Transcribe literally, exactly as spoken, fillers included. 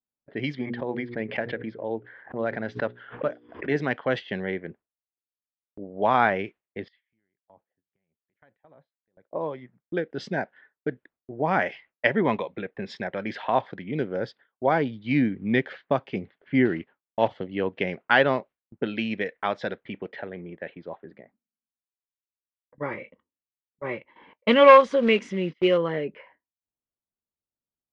So he's being told he's playing catch up, he's old, and all that kind of stuff. But here's my question, Raven. Why is Fury off his game? They try to tell us, like, oh, you blipped the snap. But why? Everyone got blipped and snapped, at least half of the universe. Why are you, Nick fucking Fury, off of your game? I don't believe it outside of people telling me that he's off his game. Right. Right. And it also makes me feel like